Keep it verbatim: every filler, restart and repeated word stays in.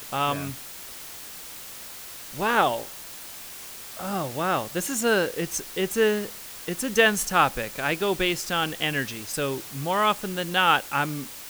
Um, yeah. Wow. Oh, wow. This is a, it's, it's a, it's a dense topic. I go based on energy. So more often than not, I'm,